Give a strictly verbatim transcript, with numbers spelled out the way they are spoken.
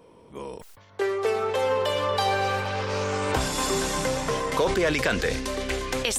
Go. COPE Alicante.